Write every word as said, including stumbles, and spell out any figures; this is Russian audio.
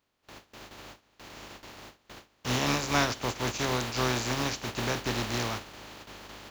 я не знаю что случилось джой извини что тебя перебила